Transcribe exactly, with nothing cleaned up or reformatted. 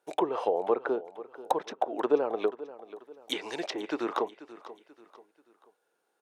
നമുക്കുള്ള ഹോംവർക്ക് കുറച്ച് കൂടുതലാണല്ലോ. എങ്ങനെ ചെയ്തു തീർക്കും?